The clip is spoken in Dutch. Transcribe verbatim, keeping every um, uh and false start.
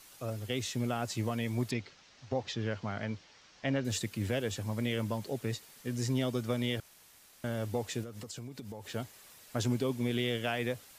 een race simulatie, wanneer moet ik boksen, zeg maar. En, en net een stukje verder, zeg maar, wanneer een band op is. Het is niet altijd wanneer uh, boksen dat, dat ze moeten boksen. Maar ze moeten ook meer leren rijden